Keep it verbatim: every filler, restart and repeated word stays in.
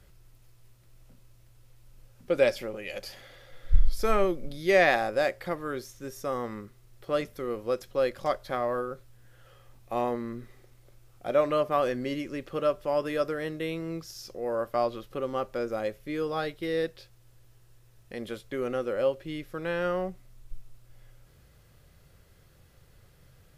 But that's really it. So, yeah, that covers this um playthrough of Let's Play Clock Tower. Um, I don't know if I'll immediately put up all the other endings, or if I'll just put them up as I feel like it, and just do another L P for now.